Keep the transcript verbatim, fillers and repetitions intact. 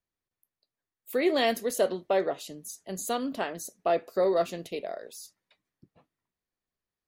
Free lands were settled by Russians and sometimes by pro-Russian Tatars.